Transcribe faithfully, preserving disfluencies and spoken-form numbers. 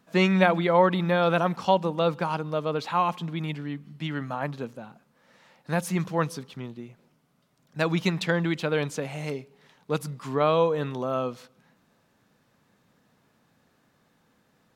thing that we already know, that I'm called to love God and love others, how often do we need to re- be reminded of that? And that's the importance of community, that we can turn to each other and say, hey, let's grow in love.